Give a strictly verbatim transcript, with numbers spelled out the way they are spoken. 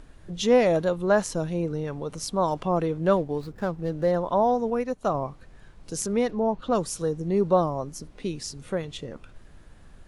Jed of Lesser Helium, with a small party of nobles, accompanied them all the way to Thark, to cement more closely the new bonds of peace and friendship.